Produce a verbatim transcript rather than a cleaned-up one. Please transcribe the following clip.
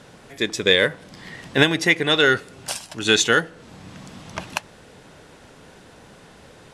Connected to there. And then we take another resistor